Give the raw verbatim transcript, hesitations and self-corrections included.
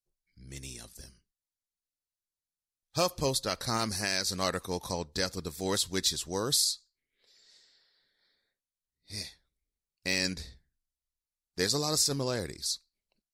many of them. HuffPost dot com has an article called Death or Divorce, Which is Worse? Yeah. And there's a lot of similarities.